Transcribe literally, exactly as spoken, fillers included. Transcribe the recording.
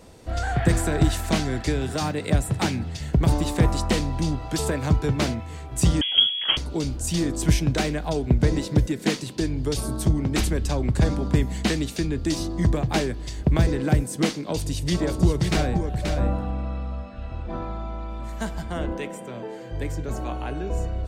Dexter, ich fange gerade erst an. Mach dich fertig, denn du bist ein Hampelmann. Ziehe und Ziel zwischen deine Augen. Wenn ich mit dir fertig bin, wirst du zu nichts mehr taugen. Kein Problem, denn ich finde dich überall. Meine Lines wirken auf dich wie der Urknall. Haha, Dexter, denkst du, das war alles?